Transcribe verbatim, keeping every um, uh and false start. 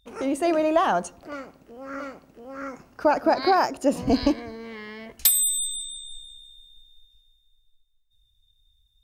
Did you say really loud? Quack, quack, quack, does he?